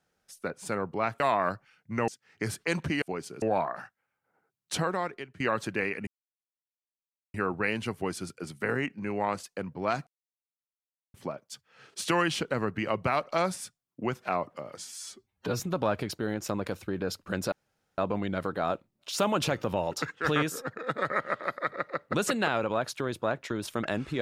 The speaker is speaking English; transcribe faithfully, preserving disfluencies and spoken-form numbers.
that Senator Black R knows is N P R Voices. Turn on N P R today and hear a range of voices as very nuanced and Black reflect. Stories should never be about us without us. Doesn't the Black Experience sound like a three-disc Prince album we never got? Someone check the vault, please. Listen now to Black Stories, Black Truths from N P R.